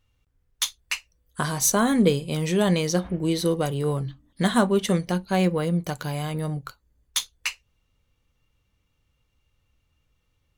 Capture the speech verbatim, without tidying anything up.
Aha Sande enjura neeza kugwa izooba ryona n'ahabw'ekyo mutakayebwayo mutakayanywa muka.